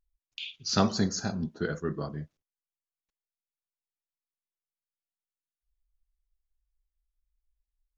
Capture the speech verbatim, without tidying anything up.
Something's happened to everybody.